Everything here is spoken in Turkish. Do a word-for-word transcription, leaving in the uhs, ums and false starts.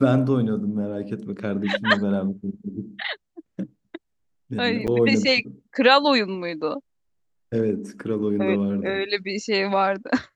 Ben de oynuyordum, merak etme, kardeşimle beraber oynuyorduk. Yani Ay, o bir de oynadı. şey, kral oyun muydu? Evet, kral oyunda Evet, vardı. öyle bir şey vardı.